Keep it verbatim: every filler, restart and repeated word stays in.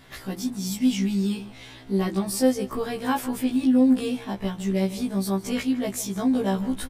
Mercredi dix-huit juillet, la danseuse et chorégraphe Ophélie Longuet a perdu la vie dans un terrible accident de la route